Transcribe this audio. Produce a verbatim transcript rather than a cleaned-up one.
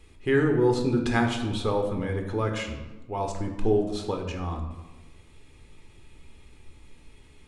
Here Wilson detached himself and made a collection, whilst we pulled the sledge on.